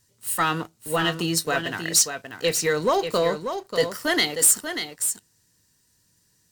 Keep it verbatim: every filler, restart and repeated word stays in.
from one of these webinars. Of these webinars. If you're local, if you're local the clinics, the clinics